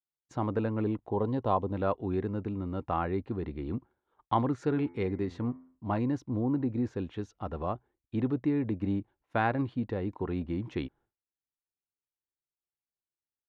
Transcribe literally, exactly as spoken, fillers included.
സമതലങ്ങളിൽ കുറഞ്ഞ താപനില ഉയരുന്നതിൽ നിന്ന് താഴേക്ക് വരികയും അമൃത്സറിൽ ഏകദേശം മൈനസ് മൂന്ന് ഡിഗ്രി സെൽഷ്യസ് അഥവാ ഇരുപത്തിയേഴ് ഡിഗ്രി ഫാരൻഹീറ്റായി കുറയുകയും ചെയ്യും.